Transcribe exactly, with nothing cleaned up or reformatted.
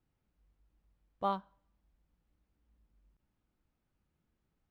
八